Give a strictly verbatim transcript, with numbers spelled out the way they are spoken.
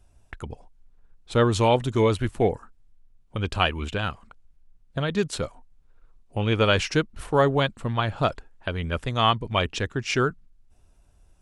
So I resolved to go as before, when the tide was down, and I did so, only that I stripped before I went from my hut, having nothing on but my checkered shirt,